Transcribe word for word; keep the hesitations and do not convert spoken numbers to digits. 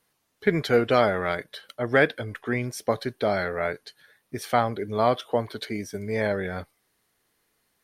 Pinto diorite, a red and green spotted diorite, is found in large quantities in the area.